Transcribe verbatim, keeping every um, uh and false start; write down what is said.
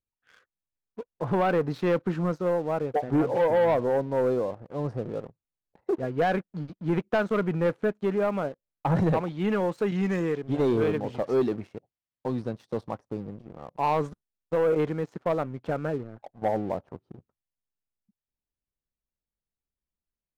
O var ya, dişe yapışması, o var ya. O, o, o abi, onun olayı o. Onu seviyorum. Ya yer yedikten sonra bir nefret geliyor ama aynen. Ama yine olsa yine yerim. Yine yani. yerim öyle olsa bir öyle bir şey. O yüzden Cheetos Max peynirimciyim abi. Ağızda o erimesi falan mükemmel ya. Vallahi çok iyi.